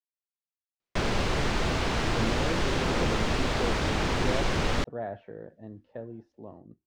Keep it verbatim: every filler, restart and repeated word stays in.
The marriage was of the people Jeff Thrasher and Kelly Sloan.